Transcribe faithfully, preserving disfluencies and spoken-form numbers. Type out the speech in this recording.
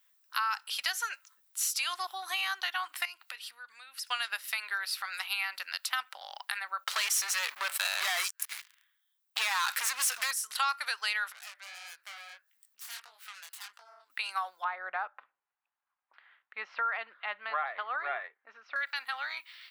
Uh, he doesn't steal the whole hand, I don't think, but he removes one of the fingers from the hand in the temple and then replaces it with a... Yeah, he... yeah, because it was, there's talk of it later, the, the sample from the temple being all wired up. Because Sir Ed- Edmund right, Hillary? Right. Is it Sir Edmund Hillary?